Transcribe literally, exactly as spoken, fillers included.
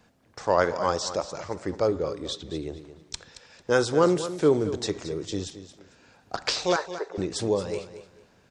private eye stuff that Humphrey Bogart used to be in. Now, there's one film in particular which is a classic in its way,